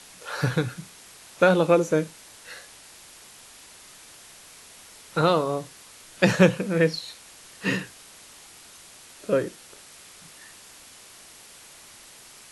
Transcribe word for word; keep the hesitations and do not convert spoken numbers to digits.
سهلة خالص اهي. اه اه. ماشي. طيب.